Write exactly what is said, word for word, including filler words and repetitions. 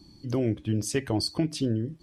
donc d'une séquence continue